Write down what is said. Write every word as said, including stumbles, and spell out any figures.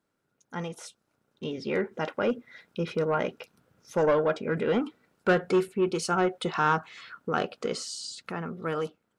and it's easier that way if you like follow what you're doing. But if you decide to have like this kind of really